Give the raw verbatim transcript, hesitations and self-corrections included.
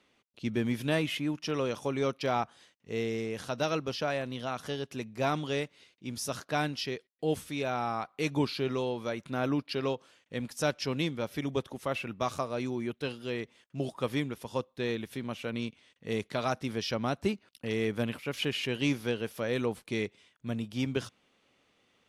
כי במבנה האישיות שלו יכול להיות שהחדר הלבשה היה נראה אחרת לגמרי, עם שחקן שאופי האגו שלו וההתנהלות שלו הם קצת שונים, ואפילו בתקופה של בכר היו יותר מורכבים, לפחות לפי מה שאני קראתי ושמעתי, ואני חושב ששרי ורפאלוב כמנהיגים בכלל,